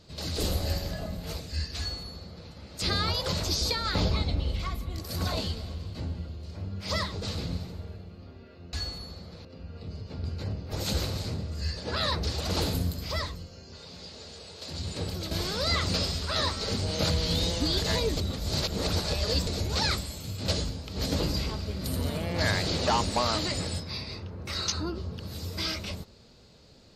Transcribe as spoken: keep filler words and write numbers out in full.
Time to shine. An enemy has been slain. Huh. Uh. Huh. Uh. Uh. We can. There we go. You have been slain. Stop on.